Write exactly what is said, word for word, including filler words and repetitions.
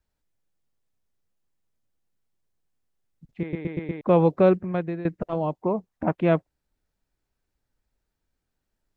जी का विकल्प मैं दे देता हूँ आपको, ताकि आप